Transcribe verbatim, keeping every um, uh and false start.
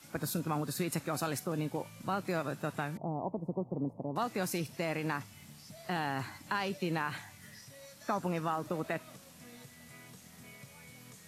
Opetussuunnitelma muuten itsekin osallistuin niin kuin valtio, tota, opetus- ja kulttuuriministeriön valtiosihteerinä, ää, äitinä, kaupunginvaltuutettu.